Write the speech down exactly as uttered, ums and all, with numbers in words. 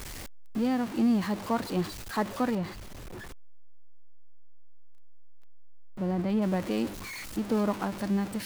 Dia rock ini ya, hardcore ya, hardcore ya. Balada ya berarti itu rock alternatif.